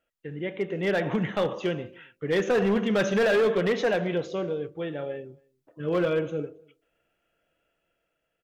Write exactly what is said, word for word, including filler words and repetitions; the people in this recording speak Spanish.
Tendría que tener algunas opciones, pero esa de última, si no la veo con ella, la miro solo, después la, la vuelvo a ver solo.